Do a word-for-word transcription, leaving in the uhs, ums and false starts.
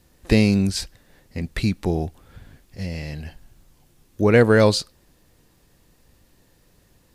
things and people and whatever else